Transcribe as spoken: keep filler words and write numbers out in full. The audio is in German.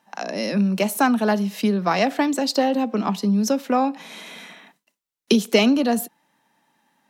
äh, gestern relativ viel Wireframes erstellt habe und auch den Userflow. Ich denke, dass